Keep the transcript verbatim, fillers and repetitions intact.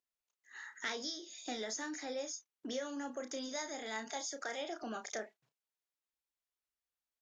Allí, en Los Ángeles, vio una oportunidad de relanzar su carrera como actor.